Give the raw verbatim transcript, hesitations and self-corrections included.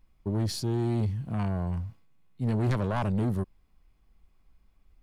We see, uh, you know, we have a lot of new